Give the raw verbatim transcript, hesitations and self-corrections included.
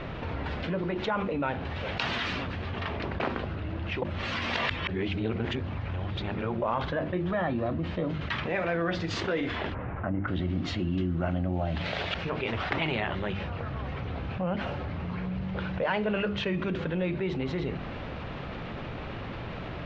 You look a bit jumpy, mate. Sure. There is the little trick. You have it all after that big row you had with Phil. Yeah, well, they've arrested Steve. Only because they didn't see you running away. You're not getting a penny out of me. All right. But it ain't going to look too good for the new business, is it?